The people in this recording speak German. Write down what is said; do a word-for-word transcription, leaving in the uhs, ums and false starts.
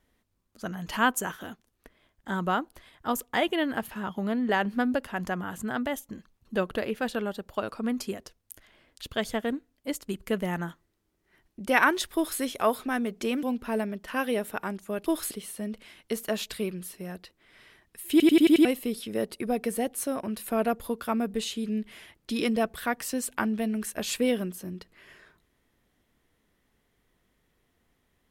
sondern Tatsache. Aber aus eigenen Erfahrungen lernt man bekanntermaßen am besten. Doktor Eva Charlotte Proll kommentiert. Sprecherin ist Wiebke Werner. Der Anspruch, sich auch mal mit dem Parlamentarier verantwortlich sind, ist erstrebenswert. Viel, viel häufig wird über Gesetze und Förderprogramme beschieden, die in der Praxis anwendungserschwerend sind.